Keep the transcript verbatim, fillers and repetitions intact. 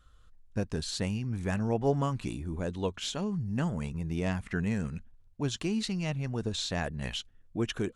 that the same venerable monkey who had looked so knowing in the afternoon was gazing at him with a sadness which could